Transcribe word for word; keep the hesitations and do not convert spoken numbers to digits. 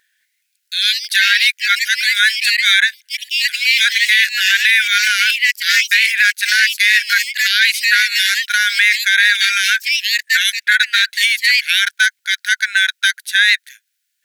औपचारिक कथन मंच पर पद के आने वाला सही रचना के अट्ठाईस मात्रा में करे वाला डॉक्टर अधीश भारतक कथक नर्तक छथि।